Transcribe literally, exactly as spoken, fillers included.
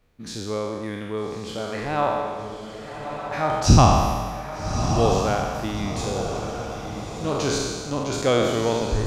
as well with you in the Wilkins family. How how tough was that for you to not just not just go through on the